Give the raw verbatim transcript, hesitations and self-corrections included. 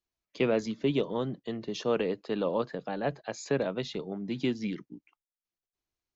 که وظیفهی آن انتشار اطلاعات غلط از سه روش عمدهی زیر بود.